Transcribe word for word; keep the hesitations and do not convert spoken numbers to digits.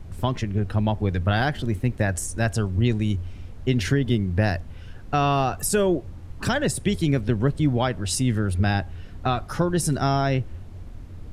function could come up with it, but I actually think that's that's a really intriguing bet. Uh, so kind of speaking of the rookie wide receivers, Matt, uh, Curtis and I